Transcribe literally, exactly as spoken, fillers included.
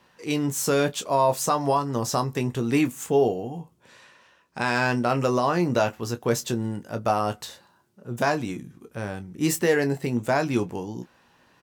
in search of someone or something to live for. And underlying that was a question about value. Um, is there anything valuable